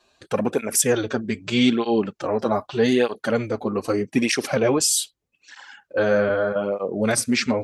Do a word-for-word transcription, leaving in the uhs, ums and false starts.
الاضطرابات النفسية اللي كانت بتيجي له والاضطرابات العقلية والكلام ده كله، فبيبتدي يشوف هلاوس آه وناس مش موجودة